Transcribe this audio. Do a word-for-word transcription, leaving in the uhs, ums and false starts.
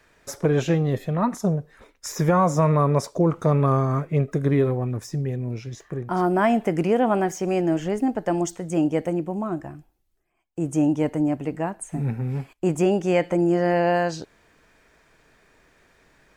распоряжение финансами связана, насколько она интегрирована в семейную жизнь, в принципе? Она интегрирована в семейную жизнь, потому что деньги – это не бумага. И деньги – это не облигации. Угу. И деньги – это не